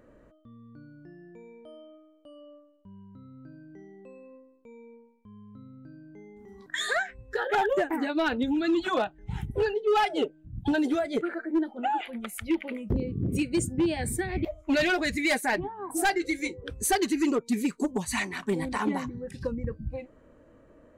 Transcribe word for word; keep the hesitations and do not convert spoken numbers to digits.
Jamani, mmenijua? Mnanijuaje? Mnanijuaje? Kaka mimi nakuona kwenye sijui kwenye T V S B ya Sadi. Unaniona kwenye T V ya Sadi? Sadi T V. Sadi T V ndo T V kubwa sana hapa inatamba. Kaka mimi nakupenda.